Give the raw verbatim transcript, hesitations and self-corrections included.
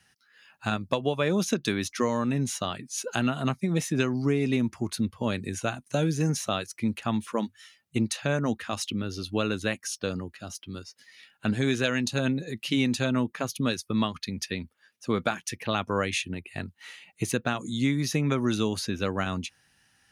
Um, but what they also do is draw on insights. And, and I think this is a really important point, is that those insights can come from internal customers as well as external customers. And who is their intern, key internal customer? It's the marketing team. So we're back to collaboration again. It's about using the resources around you